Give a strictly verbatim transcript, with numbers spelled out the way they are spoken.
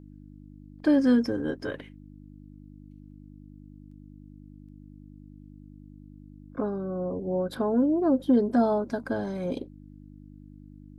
对对对对对。呃，我从幼稚园到大概